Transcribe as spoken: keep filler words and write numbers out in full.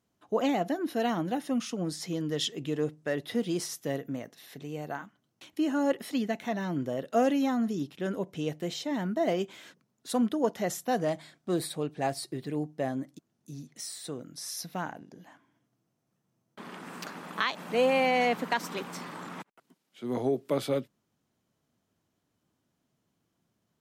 och även för andra funktionshindersgrupper, turister med flera. Vi hör Frida Kalander, Örjan Wiklund och Peter Tjernberg som då testade busshållplatsutropen i Sundsvall. Nej, det är förkastligt. Så vi hoppas att